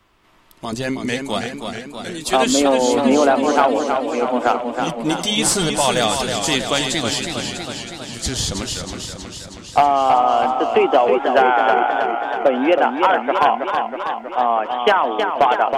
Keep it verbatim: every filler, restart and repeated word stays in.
坊间没管，你觉得是、啊、没有没有来封杀我，没有封杀。你你第一次爆料就是这关于这个事情，这是什么什么什么什么？啊，这最早我是在本月的二十号啊下午发的。